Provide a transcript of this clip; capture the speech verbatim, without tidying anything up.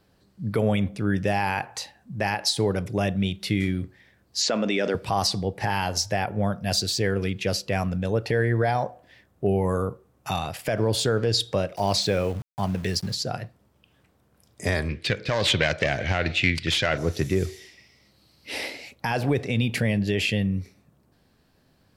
going through that, that sort of led me to some of the other possible paths that weren't necessarily just down the military route or uh, federal service, but also on the business side. And t- tell us about that. How did you decide what to do? As with any transition,